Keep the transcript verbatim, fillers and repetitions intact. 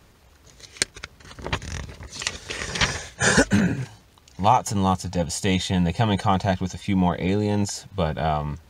Lots and lots of devastation. They come in contact with a few more aliens, but um,